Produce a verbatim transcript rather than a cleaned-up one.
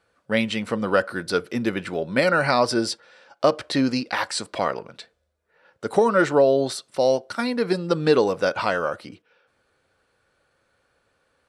ranging from the records of individual manor houses up to the Acts of Parliament. The coroner's rolls fall kind of in the middle of that hierarchy.